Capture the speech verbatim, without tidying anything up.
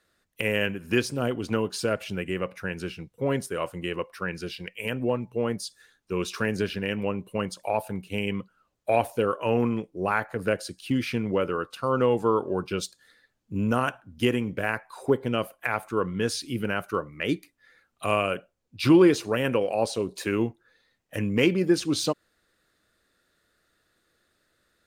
And this night was no exception. They gave up transition points. They often gave up transition and one points. Those transition and one points often came off their own lack of execution, whether a turnover or just not getting back quick enough after a miss, even after a make. Uh, Julius Randle also too. And maybe this was something